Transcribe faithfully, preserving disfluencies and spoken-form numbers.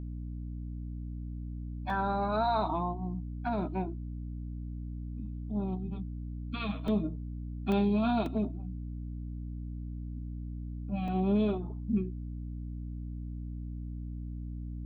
อ๋ออ๋อเออๆอืมอืมอืมอืมอืมอืมอืม